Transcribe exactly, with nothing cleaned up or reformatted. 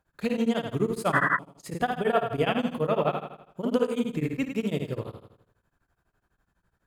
ᱠᱷᱟᱱ ᱤᱧᱟᱹᱜ ᱜᱨᱩᱯ ᱥᱟᱶ ᱥᱮᱛᱟᱜ ᱵᱮᱲᱟ ᱵᱮᱭᱟᱢᱤᱧ ᱠᱚᱨᱟᱣᱟ ᱩᱱᱫᱚ ᱤᱧ ᱛᱤᱨᱯᱤᱛ ᱜᱤᱧ ᱟᱹᱭᱠᱟᱹᱣᱟ ᱾